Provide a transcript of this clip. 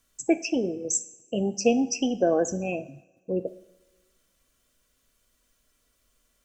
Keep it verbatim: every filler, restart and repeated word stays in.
expertise in Tim Tebow's name with